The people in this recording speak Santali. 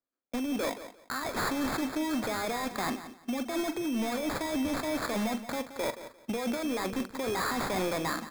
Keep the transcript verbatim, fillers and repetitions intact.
অনুদ ᱟᱡ ᱥᱩᱨ ᱥᱩᱯᱩᱨ ᱡᱟᱣᱨᱟ ᱟᱠᱟᱱ ᱢᱚᱴᱟᱢᱩᱴᱤ ᱢᱚᱬᱮ ᱥᱟᱭ ᱜᱮᱥᱟᱭ ᱥᱚᱢᱚᱨᱛᱷᱚᱠ ᱠᱚ ᱵᱚᱫᱚᱞ ᱞᱟᱹᱜᱤᱫ ᱠᱚ ᱞᱟᱦᱟ ᱥᱮᱱ ᱞᱮᱱᱟ।